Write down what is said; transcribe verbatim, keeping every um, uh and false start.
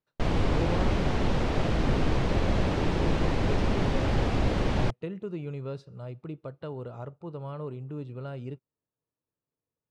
tell to the universe நான் இப்படிப்பட்ட ஒரு அற்புதமான ஒரு இண்டிவிஜுவலா இருக்